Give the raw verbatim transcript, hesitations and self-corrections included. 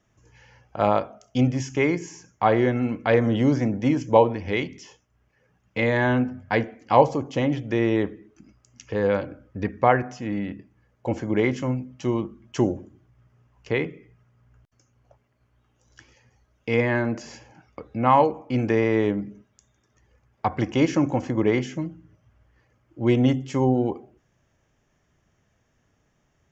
Uh, in this case, I am, I am using this body height, and I also changed the, uh, the party configuration to two, okay? And now in the application configuration, we need to